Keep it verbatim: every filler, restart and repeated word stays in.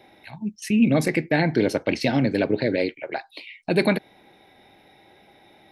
"Ay, sí, no sé qué tanto, y las apariciones de la bruja de Blair, bla, bla". Haz de cuenta,